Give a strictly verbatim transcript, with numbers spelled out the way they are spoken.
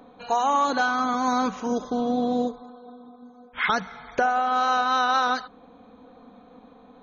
قال انفخوا حتى